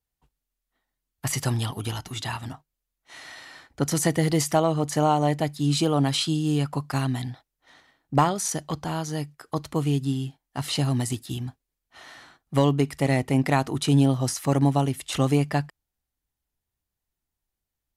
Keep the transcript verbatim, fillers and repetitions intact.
Asi to měl udělat už dávno. To, co se tehdy stalo, ho celá léta tížilo na šíji jako kámen. Bál se otázek, odpovědí a všeho mezi tím. Volby, které tenkrát učinil, ho sformovaly v člověka,